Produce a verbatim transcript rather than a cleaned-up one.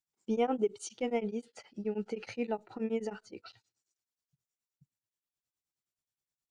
Bien des psychanalystes y ont écrit leurs premiers articles.